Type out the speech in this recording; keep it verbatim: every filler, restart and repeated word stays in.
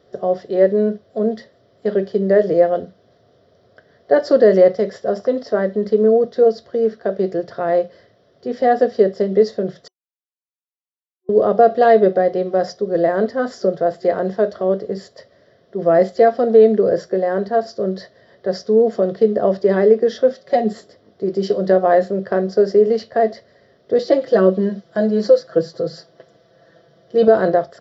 auf Erden und ihre Kinder lehren. Dazu der Lehrtext aus dem zweiten Timotheusbrief, Kapitel drei, die Verse vierzehn bis fünfzehn. Du aber bleibe bei dem, was du gelernt hast und was dir anvertraut ist. Du weißt ja, von wem du es gelernt hast und dass du von Kind auf die Heilige Schrift kennst, die dich unterweisen kann zur Seligkeit durch den Glauben an Jesus Christus. Liebe Andachtsgäste,